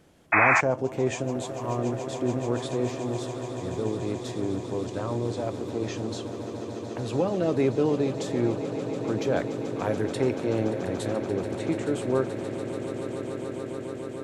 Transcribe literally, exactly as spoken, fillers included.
Launch applications on student workstations, the ability to close down those applications, as well now the ability to project, either taking an example of the teacher's work